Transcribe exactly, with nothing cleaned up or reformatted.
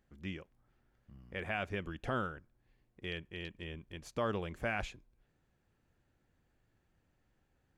deal mm. and have him return in, in, in, in startling fashion.